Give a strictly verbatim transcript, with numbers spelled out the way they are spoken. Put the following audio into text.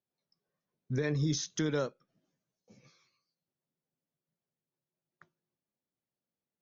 Then he stood up.